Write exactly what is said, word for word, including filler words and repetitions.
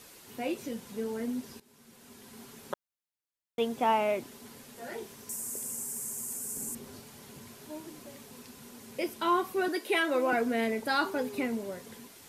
Faces villains. I'm getting tired. Nice. It's all for the camera work, man. It's all for the camera work.